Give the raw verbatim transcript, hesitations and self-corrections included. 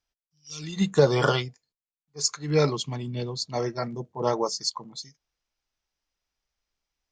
La lírica de Reid describe a los marineros navegando por aguas desconocidas.